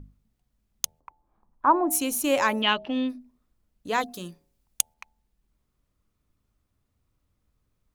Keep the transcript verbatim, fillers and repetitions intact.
Amu siesie anyakun yakin